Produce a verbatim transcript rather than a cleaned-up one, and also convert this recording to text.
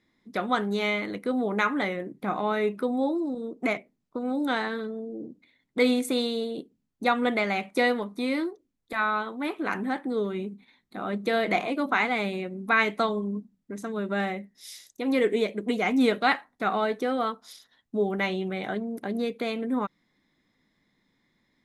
Chỗ mình nha là cứ mùa nóng là trời ơi cứ muốn đẹp, cứ muốn ờ, đi xe dông lên Đà Lạt chơi một chuyến cho mát lạnh hết người. Trời ơi chơi để có phải là vài tuần rồi xong rồi về, giống như được đi được đi giải nhiệt á, trời ơi chứ ờ, mùa này mà ở ở Nha Trang Ninh Hòa